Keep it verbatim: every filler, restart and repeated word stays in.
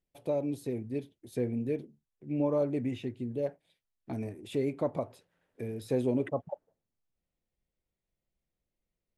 taraftarını sevdir, sevindir. Moralli bir şekilde hani şeyi kapat. E, sezonu kapat.